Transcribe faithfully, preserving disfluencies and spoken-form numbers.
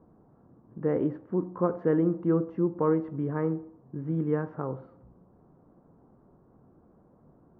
There is a food court selling Teochew Porridge behind Zelia's house.